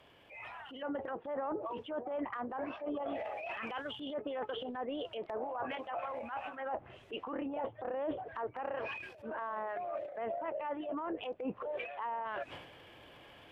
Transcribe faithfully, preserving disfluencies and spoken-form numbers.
kilometro zeron, itxoten Andaluziatik datozenari, eta gu amendako emakume bat ikurriñaz prest, alkar berzaka diemon, eta